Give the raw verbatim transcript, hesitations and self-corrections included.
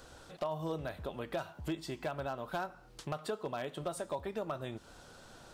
to hơn này, cộng với cả vị trí camera nó khác. Mặt trước của máy chúng ta sẽ có kích thước màn hình